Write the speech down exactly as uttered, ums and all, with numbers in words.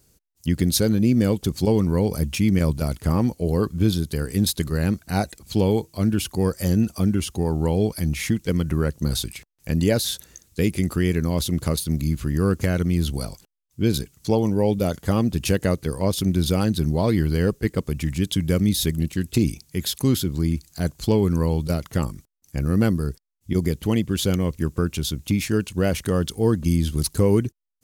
You can send an email to flowandroll at gmail dot com or visit their Instagram at flow underscore n underscore roll and shoot them a direct message. And yes, they can create an awesome custom gi for your academy as well. Visit flow and roll dot com to check out their awesome designs, and while you're there, pick up a Jiu-Jitsu Dummy signature tee exclusively at flow and roll dot com. And remember, you'll get twenty percent off your purchase of t-shirts, rash guards, or gis with code